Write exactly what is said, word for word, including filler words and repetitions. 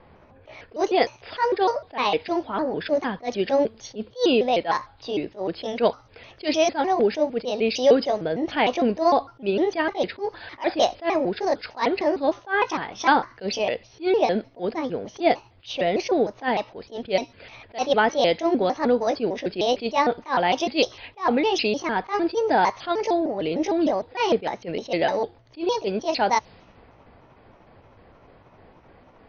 足见沧州在中华武术大格局中其地位的举足轻重。据实，沧州武术不仅历史悠久，门派众多，名家辈出，而且在武术的传承和发展上，更是新人不断涌现，权术再谱新篇。在第八届中国沧州国际武术节即将到来之际，让我们认识一下当今的沧州武林中有代表性的一些人物。今天给您介绍的